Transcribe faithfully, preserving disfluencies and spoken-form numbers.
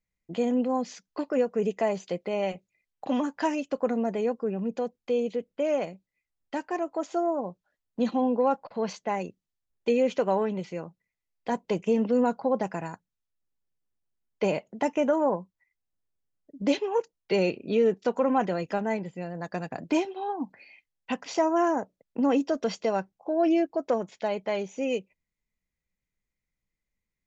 原文をすっごくよく理解してて、細かいところまでよく読み取っているってだからこそ、日本語はこうしたいっていう人が多いんですよ。だって原文はこうだからって。だけど、でもっていうところまではいかないんですよね、なかなか。でも、作者はの意図としてはこういうことを伝えたいし